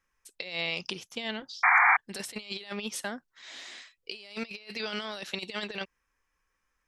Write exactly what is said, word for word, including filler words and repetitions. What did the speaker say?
eh, cristianos, entonces tenía que ir a misa, y ahí me quedé tipo, no, definitivamente no